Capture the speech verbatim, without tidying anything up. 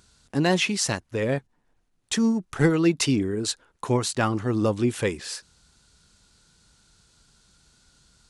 and as she sat there, two pearly tears coursed down her lovely face.